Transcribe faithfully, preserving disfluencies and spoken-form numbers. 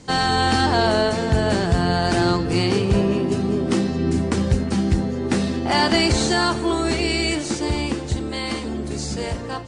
alguém, é deixar fluir sentimento e ser capaz.